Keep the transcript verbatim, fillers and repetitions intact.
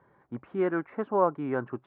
이 피해를 최소화하기 위한 조치